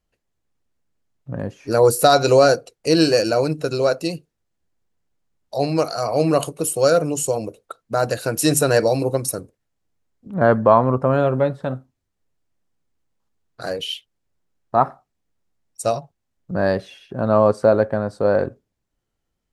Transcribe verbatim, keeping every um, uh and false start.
ماشي. لو الساعة دلوقتي ال... لو انت دلوقتي عمر عمر اخوك الصغير نص عمرك، بعد خمسين سنة هيبقى عمره كام سنة؟ هيبقى عمره ثمانية وأربعين سنة. عايش. صح. صح. ماشي، انا هسألك انا سؤال.